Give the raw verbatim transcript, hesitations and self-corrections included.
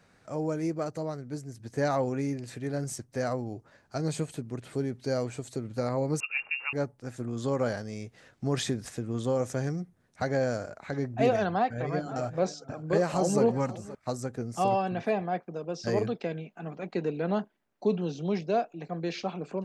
هو ليه بقى طبعا البيزنس بتاعه وليه الفريلانس بتاعه. انا شفت البورتفوليو بتاعه وشفت البتاع، هو مثلا حاجة في الوزارة يعني، مرشد في الوزارة، فاهم؟ حاجة حاجة كبيرة ايوه انا يعني. معاك انا معاك فهي بس ب- هي حظك عمره. برضه، حظك ان الصراحة. اه انا فاهم معاك في ده، بس ايوه. برضو يعني انا متاكد ان انا كود مزموج ده اللي كان بيشرح لي